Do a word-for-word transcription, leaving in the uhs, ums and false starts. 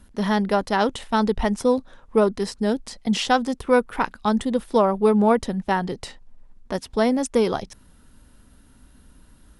The hand got out, found a pencil, wrote this note, and shoved it through a crack onto the floor where Morton found it. That's plain as daylight.